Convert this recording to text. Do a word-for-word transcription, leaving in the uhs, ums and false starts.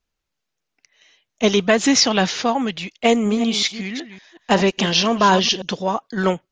Elle est basée sur la forme du N minuscule avec un jambage droit long.